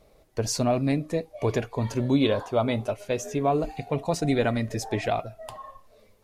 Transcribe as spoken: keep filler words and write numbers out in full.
Personalmente, poter contribuire attivamente al festival è qualcosa di veramente speciale.